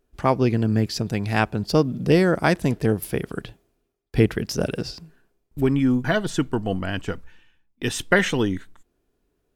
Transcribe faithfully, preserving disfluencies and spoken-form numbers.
probably going to make something happen. So they're, I think they're favored. Patriots, that is. When you have a Super Bowl matchup, especially